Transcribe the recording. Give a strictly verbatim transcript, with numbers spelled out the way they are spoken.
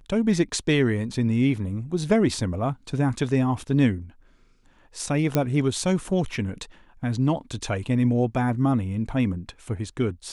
Toby's experience in the evening was very similar to that of the afternoon, save that he was so fortunate as not to take any more bad money in payment for his goods.